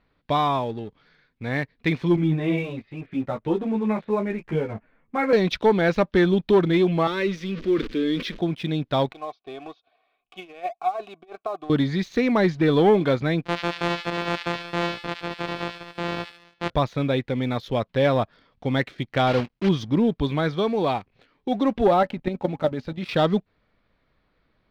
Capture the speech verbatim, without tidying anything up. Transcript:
Paulo, né? Tem Fluminense, enfim, tá todo mundo na Sul-Americana. Mas a gente começa pelo torneio mais importante continental que nós temos, que é a Libertadores. E sem mais delongas, né? Passando aí também na sua tela como é que ficaram os grupos, mas vamos lá. O grupo A, que tem como cabeça de chave o